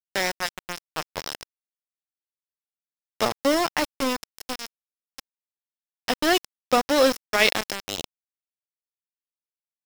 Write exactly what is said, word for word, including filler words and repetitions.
Bumble, I think, I feel like Bumble is right underneath.